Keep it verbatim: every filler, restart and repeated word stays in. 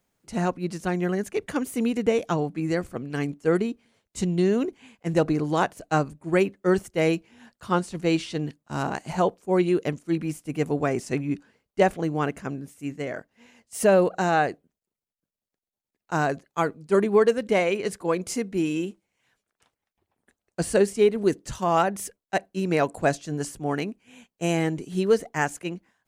to help you design your landscape, come see me today. I will be there from nine thirty to noon, and there'll be lots of great Earth Day conservation uh, help for you and freebies to give away. So you definitely want to come and see there. So uh, uh, our dirty word of the day is going to be associated with Todd's uh, email question this morning. And he was asking